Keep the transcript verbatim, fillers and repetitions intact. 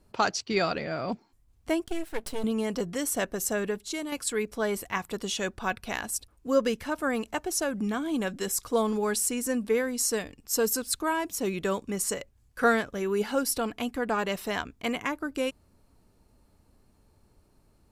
Potchkey Audio. Thank you for tuning in to this episode of Gen X Replays After the Show podcast. We'll be covering episode nine of this Clone Wars season very soon, so subscribe so you don't miss it. Currently, we host on Anchor dot f m and aggregate